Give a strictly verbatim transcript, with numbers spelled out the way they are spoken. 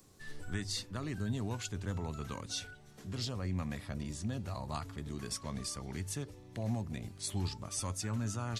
već da li je do nje uopšte trebalo da dođe. Država ima mehanizme da ovakve ljude skloni sa ulice, pomogne im služba socijalne zaštite